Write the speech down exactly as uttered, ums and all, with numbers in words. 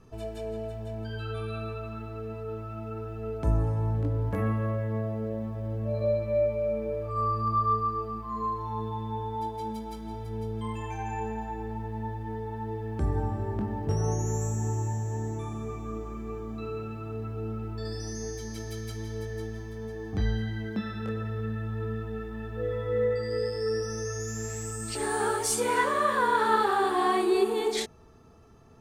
下一